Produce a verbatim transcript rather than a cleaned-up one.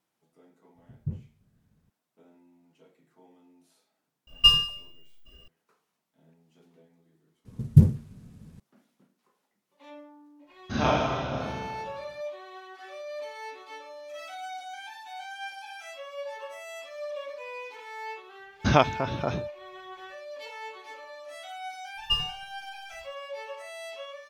with Glencoe March, then Jackie Coleman's and Silver Spear, and Jindang Weaver as well. Ha ha ha.